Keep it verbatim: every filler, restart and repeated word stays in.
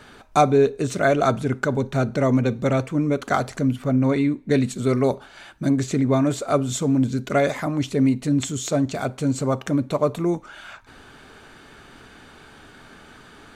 ኣብ እስራኤል ኣብ ዝርከብ ወታደራዊ መደበራት እውን መጥቃዕቲ ከም ዝፈነወ እዩ ገሊጹ ዘሎ መንግስቲ ሊባኖስ ኣብ ሰሙን ዝጥራይ ሓሙሽተ ሚእቲ ስሳን ሸዓተ ሰባት ከም ተቐትሉ